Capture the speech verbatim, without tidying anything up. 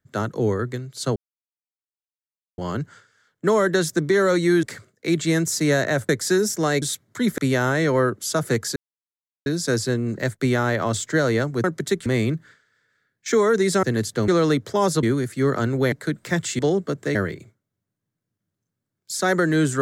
dot org and so on. Nor does the Bureau use agentia affixes like prefix F B I or suffixes, as in F B I Australia, with a particular domain. Sure, these aren't in its domain particularly plausible if you're unaware could catch you, but they vary. Cyber News